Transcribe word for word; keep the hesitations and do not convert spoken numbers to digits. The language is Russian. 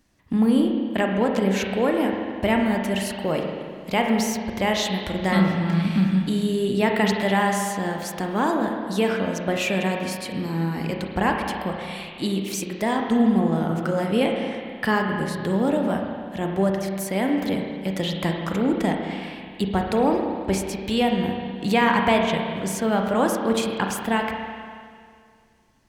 Мы работали в школе прямо на Тверской, рядом с Патриаршими прудами. Uh-huh, uh-huh. И я каждый раз вставала, ехала с большой радостью на эту практику и всегда думала в голове, как бы здорово работать в центре, это же так круто. И потом постепенно, я, опять же, свой вопрос очень абстрактный.